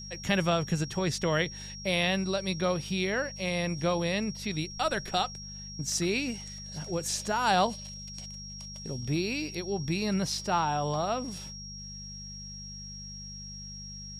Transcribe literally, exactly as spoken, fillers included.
kind of a, because of Toy Story. And let me go here and go into the other cup and see what style it'll be. It will be in the style of